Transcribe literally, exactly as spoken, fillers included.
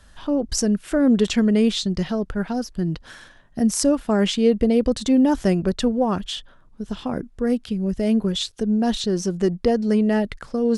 hopes and firm determination to help her husband, and so far she had been able to do nothing but to watch, with a heart breaking with anguish, the meshes of the deadly net close